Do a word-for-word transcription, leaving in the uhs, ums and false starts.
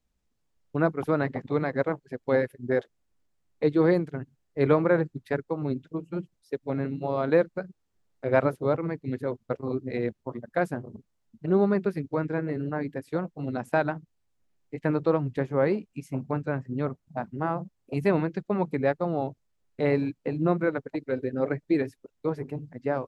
Una persona que estuvo en la guerra pues, se puede defender. Ellos entran. El hombre al escuchar como intrusos se pone en modo alerta, agarra su arma y comienza a buscarlos eh, por la casa. En un momento se encuentran en una habitación, como una sala, estando todos los muchachos ahí y se encuentran al señor armado. En ese momento es como que le da como el, el nombre de la película, el de no respires, porque todos se quedan callados.